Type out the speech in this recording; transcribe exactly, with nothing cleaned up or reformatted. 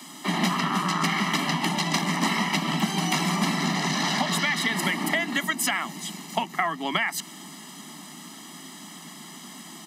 Hulk smash hands make ten different sounds. Hulk Power Glow Mask.